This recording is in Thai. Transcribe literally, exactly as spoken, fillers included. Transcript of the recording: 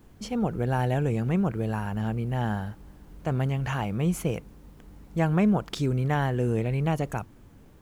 ไม่ใช่หมดเวลาแล้วหรือยังไม่หมดเวลานะครับนิน่าแต่มันยังถ่ายไม่เสร็จยังไม่หมดคิวนิน่าเลยแล้วนิน่าจะกลับ